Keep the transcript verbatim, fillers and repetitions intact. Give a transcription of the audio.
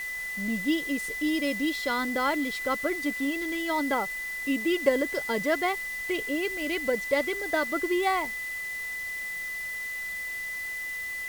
मिगी इस हीरे दी शानदार लिश्का पर जकीन नेईं औंदा! इ'दी डलक अजब ऐ ते एह् मेरे बजटै दे मताबक बी ऐ।